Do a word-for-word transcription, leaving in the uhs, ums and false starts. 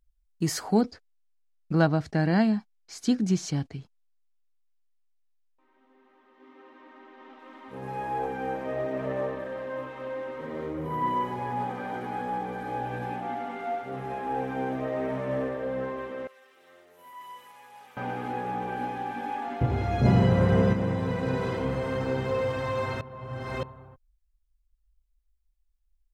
Исход, глава вторая, стих десятый.